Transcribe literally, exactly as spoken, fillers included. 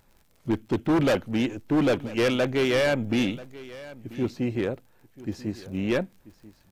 with the two leg, V, two leg, A leg A and B. If you see here, this is V N,